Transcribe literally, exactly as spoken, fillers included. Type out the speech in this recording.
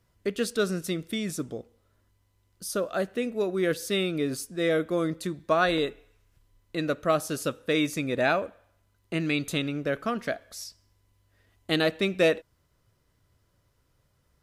It just doesn't seem feasible. So I think what we are seeing is they are going to buy it in the process of phasing it out and maintaining their contracts. And I think that